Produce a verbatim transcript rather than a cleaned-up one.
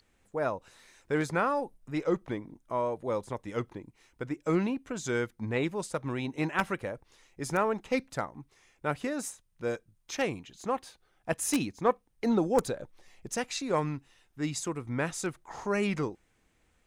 Well, there is now the opening of, well, it's not the opening, but the only preserved naval submarine in Africa is now in Cape Town. Now, here's the change. It's not at sea. It's not in the water. It's actually on the sort of massive cradle